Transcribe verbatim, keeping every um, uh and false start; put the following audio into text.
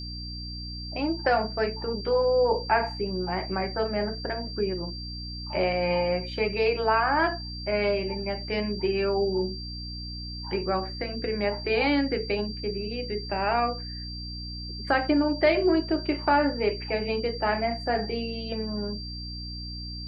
Então, foi tudo assim, ma- mais ou menos tranquilo. É, cheguei lá, é, ele me atendeu igual sempre me atende, bem querido e tal. Só que não tem muito o que fazer, porque a gente está nessa de